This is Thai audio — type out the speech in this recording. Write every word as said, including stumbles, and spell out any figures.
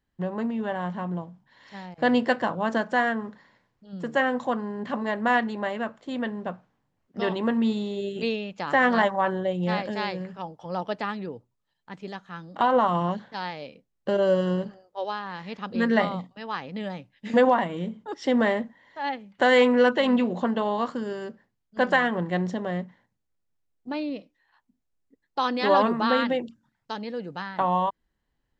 แล้วไม่มีเวลาทำหรอกใช่ก็นี่ก็กะว่าจะจ้างอืมจะจ้างคนทำงานบ้านดีไหมแบบที่มันแบบก็เดี๋ยวนี้มันมีมีจ้ะจ้างงานรายวันอะไรเงี้ยเออใช่ใช่ของของเราก็จ้างอยู่อาทิตย์ละครั้งอ้อเหรอใช่เอืมออเพราะว่าให้ทำเองก็นั่นแหละไม่ไหวเหนื่อย ไม่ไหวใช่ไหม ใช่ตัวเองแล้วตัวเองอยู่คอนโดก็คืออืม ก็จ้างเหมือนกันใช่ไหมไม่ตอนเนี้ยเราหรือว่าอยู่บ้านไม่ไม่ตอนนี้เราอยู่บ้านอ๋อ